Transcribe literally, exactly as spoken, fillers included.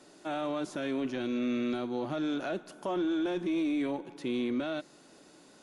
وسيجنبها الأتقى الذي يؤتي ماله